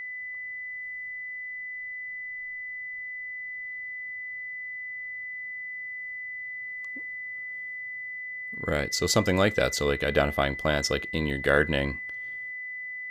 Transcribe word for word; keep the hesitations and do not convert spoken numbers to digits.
Right, so something like that. So like identifying plants like in your gardening,